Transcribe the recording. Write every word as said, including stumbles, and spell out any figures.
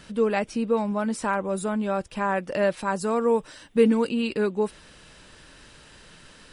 دولتی به عنوان سربازان یاد کرد، فضا رو به نوعی گفت